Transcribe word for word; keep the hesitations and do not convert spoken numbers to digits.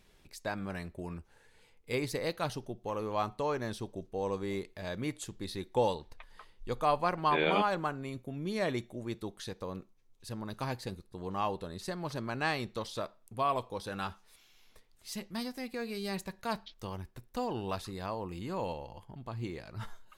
Tämmöinen kuin, ei se eka sukupolvi, vaan toinen sukupolvi, Mitsubishi Colt, joka on varmaan Joo. maailman niin kuin mielikuvitukset on semmoinen kahdeksankymmentäluvun auto, niin semmoisen mä näin tuossa valkoisena. Se, mä jotenkin oikein jäin sitä kattoon, että tollasia oli, joo, onpa hieno.